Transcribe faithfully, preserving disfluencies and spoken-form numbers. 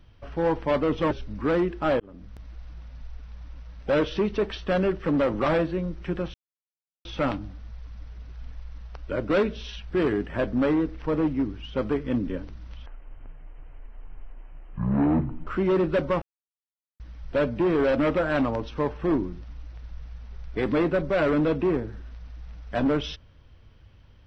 forefathers on this great island. Their seats extended from the rising to the sun. The Great Spirit had made for the use of the Indians. Created the buffalo, the deer and other animals for food. He made the bear and the deer, and their